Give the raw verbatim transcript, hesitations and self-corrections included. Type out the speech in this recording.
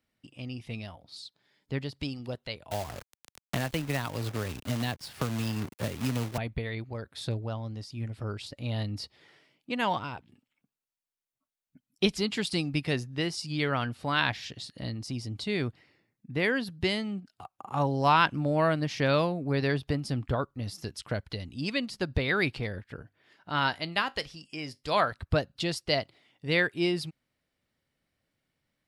anything else. They're just being what they are. And I think that was great. And that's, for me, uh, you know, why Barry works so well in this universe. And, you know, I, it's interesting because this year on Flash and Season two, there's been a lot more on the show where there's been some darkness that's crept in, even to the Barry character. Uh, and not that he is dark, but just that there is